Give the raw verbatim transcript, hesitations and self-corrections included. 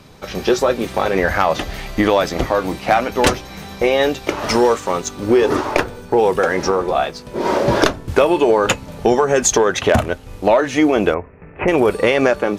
Just like you'd find in your house, utilizing hardwood cabinet doors and drawer fronts with roller bearing drawer glides. Double door overhead storage cabinet, large view window, Kenwood A M F M